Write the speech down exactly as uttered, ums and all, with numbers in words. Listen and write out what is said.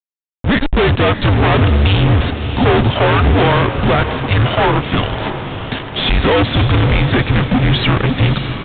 Played Doctor Robin Leeds, Gold Hard War, Blacks in horror films. She's also going to be executive producer, I think,